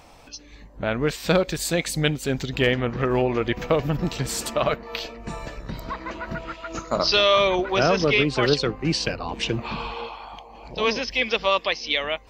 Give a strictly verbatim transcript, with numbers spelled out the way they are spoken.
Man, we're thirty-six minutes into the game and we're already permanently stuck. Huh. So, was well, this game... There is a reset option. So was this game developed by Sierra?